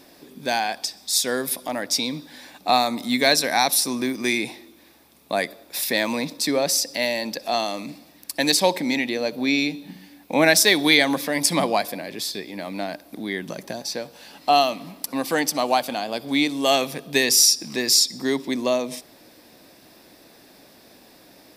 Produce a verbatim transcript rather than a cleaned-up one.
that serve on our team. Um, you guys are absolutely like family to us, and um, and this whole community. Like we, when I say we, I'm referring to my wife and I. Just so you know, I'm not weird like that. So um, I'm referring to my wife and I. Like we love this this group. We love